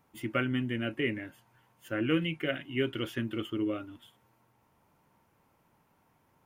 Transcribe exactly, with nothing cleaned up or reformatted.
Principalmente en Atenas, Salónica y otros centros urbanos.